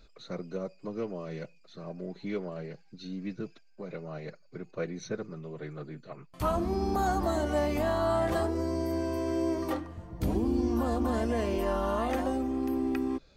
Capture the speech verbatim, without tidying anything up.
സർഗാത്മകമായ സാമൂഹികമായ ജീവിതപരമായ ഒരു പരിസരം എന്ന് പറയുന്നത് ഇതാണ്. അമ്മ മലയാളം, ഉമ്മ മലയാളം.